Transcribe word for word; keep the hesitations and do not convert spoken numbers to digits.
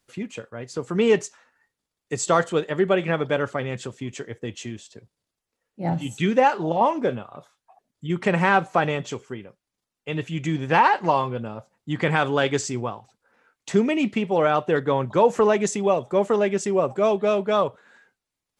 future, right? So for me, it's, it starts with everybody can have a better financial future if they choose to. Yes. If you do that long enough, you can have financial freedom. And if you do that long enough, you can have legacy wealth. Too many people are out there going, go for legacy wealth, go for legacy wealth, go, go, go.